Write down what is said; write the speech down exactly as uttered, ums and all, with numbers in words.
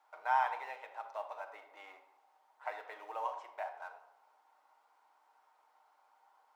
หน้านี่ก็ยังเห็นทำต่อปกติดีใครจะไปรู้แล้วว่าคิดแบบนั้น